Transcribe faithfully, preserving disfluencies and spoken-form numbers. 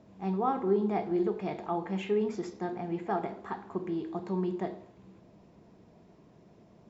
And while doing that, we looked at our cashiering system and we felt that part could be automated.